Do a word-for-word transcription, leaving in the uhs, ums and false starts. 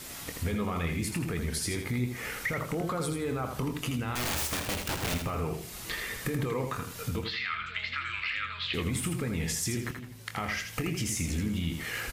venovanej vystúpeniu z cirkvi, však poukazuje na prudký nárast týchto prípadov. Tento rok dosiahol vystavenú žiadosť o vystúpenie z cirkvi až tritisíc ľudí.